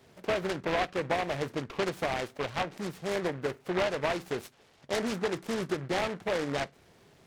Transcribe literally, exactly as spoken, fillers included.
President Barack Obama has been criticized for how he's handled the threat of ISIS, and he's been accused of downplaying that